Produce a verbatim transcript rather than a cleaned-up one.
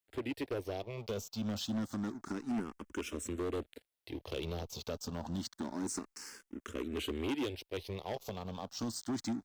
Politiker sagen, dass die Maschine von der Ukraine abgeschossen wurde. Die Ukraine hat sich dazu noch nicht geäußert. Ukrainische Medien sprechen auch von einem Abschuss durch die